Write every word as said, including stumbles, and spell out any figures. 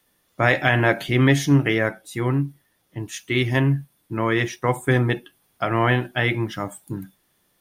Bei einer chemischen Reaktion entstehen neue Stoffe mit neuen Eigenschaften.